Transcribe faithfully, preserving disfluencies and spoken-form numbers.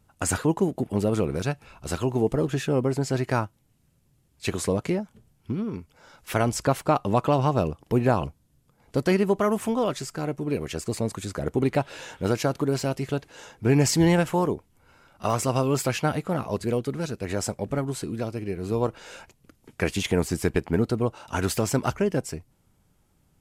A za chvilku on zavřel dveře a za chvilku opravdu přišel Robert Smith a říká: Čekoslovakia? Hmm. Franz Kafka, Václav Havel, pojď dál. To tehdy opravdu fungovala Česká republika, nebo Československo, Česká republika na začátku devadesátých let byly nesmírně ve fóru. A Václav Havel byl strašná ikona a otvíral to dveře, takže já jsem opravdu si udělal tehdy rozhovor, kratičky, no sice pět minut to bylo, a dostal jsem akreditaci.